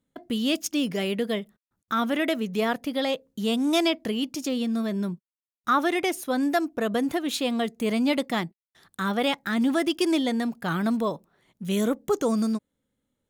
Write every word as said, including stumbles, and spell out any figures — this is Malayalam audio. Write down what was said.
പി. എച്ച്. ഡി. ഗൈഡുകൾ അവരുടെ വിദ്യാർത്ഥികളെ എങ്ങനെ ട്രീറ്റ് ചെയ്യുന്നുവെന്നും അവരുടെ സ്വന്തം പ്രബന്ധവിഷയങ്ങൾ തിരഞ്ഞെടുക്കാൻ അവരെ അനുവദിക്കുന്നില്ലെന്നും കാണുമ്പോ വെറുപ്പ് തോന്നുന്നു.